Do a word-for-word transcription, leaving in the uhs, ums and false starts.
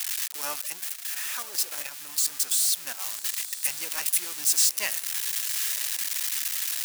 Well, and how is it I have no sense of smell, and yet I feel there's a stench?